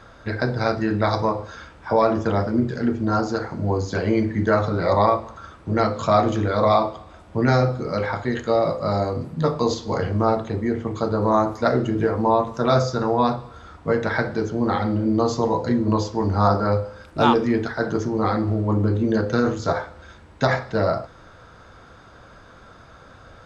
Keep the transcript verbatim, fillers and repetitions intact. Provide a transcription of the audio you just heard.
لحد هذه اللحظة حوالي ثلاثمئة ألف نازح موزعين في داخل العراق، هناك خارج العراق. هناك الحقيقة نقص وإهمال كبير في الخدمات، لا يوجد إعمار. ثلاث سنوات ويتحدثون عن النصر. أي نصر هذا؟ نعم. الذي يتحدثون عنه والمدينة ترزح تحت